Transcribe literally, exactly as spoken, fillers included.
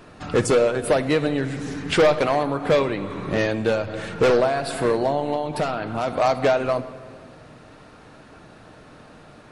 It's a, it's like giving your truck an armor coating, and uh, it'll last for a long, long time. I've, I've got it on